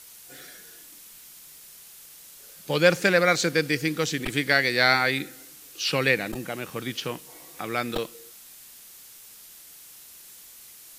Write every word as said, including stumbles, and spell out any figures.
Poder celebrar setenta y cinco significa que ya hay solera, nunca mejor dicho, hablando